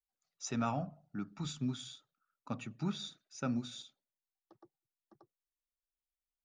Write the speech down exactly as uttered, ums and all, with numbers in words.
C'est marrant, le pousse-mousse, quand tu pousses, ça mousse.